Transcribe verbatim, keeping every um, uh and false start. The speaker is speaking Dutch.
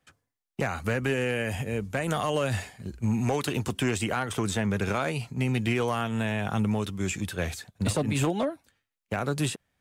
Ja, we hebben uh, bijna alle motorimporteurs die aangesloten zijn bij de R A I... nemen deel aan, uh, aan de Motorbeurs Utrecht. Is dat bijzonder? Ja, dat is